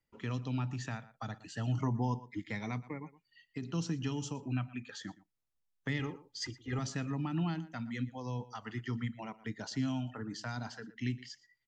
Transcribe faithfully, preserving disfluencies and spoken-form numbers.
quiero automatizar para que sea un robot el que haga la prueba, entonces yo uso una aplicación. Pero si quiero hacerlo manual, también puedo abrir yo mismo la aplicación, revisar, hacer clics